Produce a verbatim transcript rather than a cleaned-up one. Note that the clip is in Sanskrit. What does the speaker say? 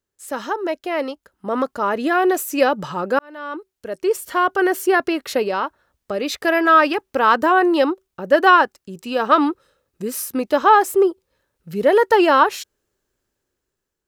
सः मेक्यानिक् मम कार्यानस्य भागानां प्रतिस्थापनस्य अपेक्षया परिष्करणाय प्राधान्यम् अददात् इति अहं विस्मितः अस्मि। विरलतया